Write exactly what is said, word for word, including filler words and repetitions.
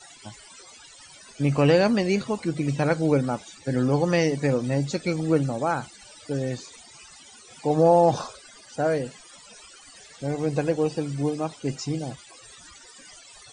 Mi colega me dijo que utilizara Google Maps, pero luego me, pero me ha dicho que Google no va. Entonces, ¿cómo? ¿Sabes? Tengo que preguntarle cuál es el Google Maps de China.